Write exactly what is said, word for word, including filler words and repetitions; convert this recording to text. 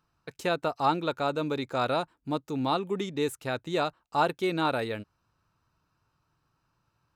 ಪ್ರಖ್ಯಾತ ಆಂಗ್ಲ ಕಾದಂಬರಿಕಾರ ಮತ್ತು ಮಾಲ್ಗುಡಿ ಡೇಸ್ ಖ್ಯಾತಿಯ ಆರ್ ಕೆ ನಾರಾಯಣ್